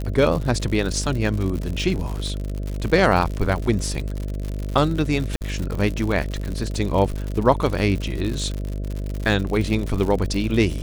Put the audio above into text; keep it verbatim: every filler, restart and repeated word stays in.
A girl has to be in a sunnier mood than she was, to bear up without wincing, under the infliction of a duet consisting of The Rock of Ages and Waiting for the Robert E. Lee.